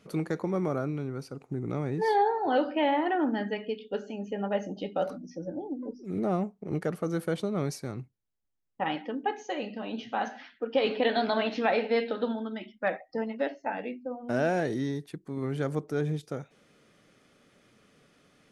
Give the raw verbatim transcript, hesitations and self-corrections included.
Tu não quer comemorar no aniversário comigo, não? É isso? Não, eu quero, mas é que, tipo assim, você não vai sentir falta dos seus amigos? Não, eu não quero fazer festa, não, esse ano. Tá, então pode ser, então a gente faz. Porque aí, querendo ou não, a gente vai ver todo mundo meio que perto do teu aniversário, então. É, e tipo, já vou ter, a gente tá.